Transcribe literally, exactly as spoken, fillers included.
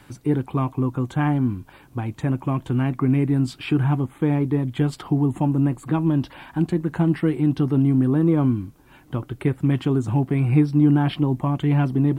It's eight o'clock local time. By ten o'clock tonight, Grenadians should have a fair idea just who will form the next government and take the country into the new millennium. Doctor Keith Mitchell is hoping his new national party has been able